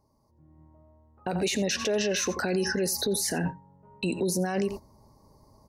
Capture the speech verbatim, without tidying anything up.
abyśmy szczerze szukali Chrystusa i uznali